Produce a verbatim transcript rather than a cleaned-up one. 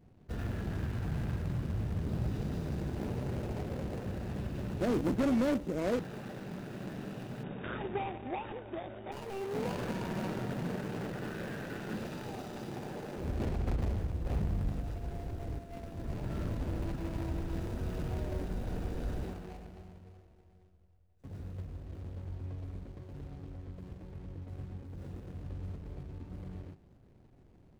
Hey, we're getting most of it. I don't want this anymore!